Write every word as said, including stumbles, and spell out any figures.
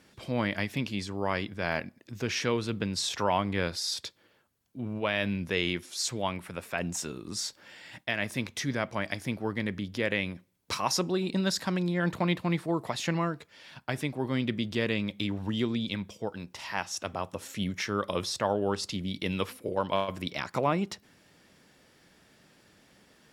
point, I think he's right that the shows have been strongest when they've swung for the fences. And I think to that point, I think we're going to be getting, possibly in this coming year in twenty twenty-four, question mark, I think we're going to be getting a really important test about the future of Star Wars T V in the form of The Acolyte.